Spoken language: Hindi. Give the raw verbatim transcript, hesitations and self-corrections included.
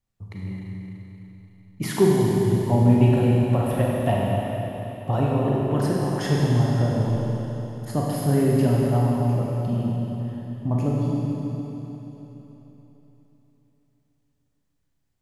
ओके, इसको बोलते हैं कॉमेडी का एक परफेक्ट टाइम भाई। और ऊपर से अक्षय कुमार का रोल सबसे ज़्यादा मतलब कि मतलब